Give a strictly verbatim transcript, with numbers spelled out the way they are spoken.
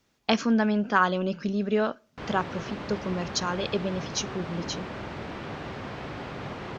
È fondamentale un equilibrio tra profitto commerciale e benefici pubblici.